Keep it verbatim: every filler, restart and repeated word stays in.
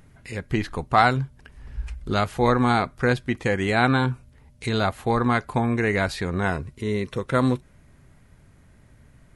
episcopal, la forma presbiteriana y la forma congregacional. Y tocamos